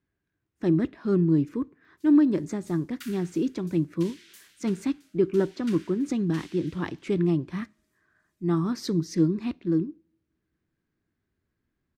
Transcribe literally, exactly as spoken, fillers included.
Phải mất hơn mười phút, nó mới nhận ra rằng các nha sĩ trong thành phố, danh sách được lập trong một cuốn danh bạ điện thoại chuyên ngành khác. Nó sung sướng hét lớn.